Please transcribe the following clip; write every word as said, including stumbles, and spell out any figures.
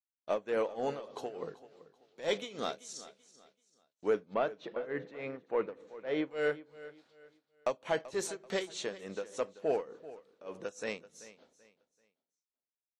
of their own accord, begging us with much urging for the favor of participation in the support of the saints.